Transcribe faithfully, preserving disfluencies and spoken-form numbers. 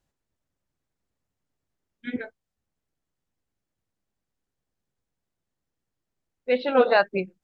Special हो जाती है।